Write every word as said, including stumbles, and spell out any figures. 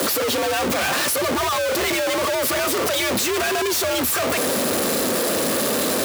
そういう暇があったらそのパワーをテレビよりもこの差が降ったいう重大なミッションに使って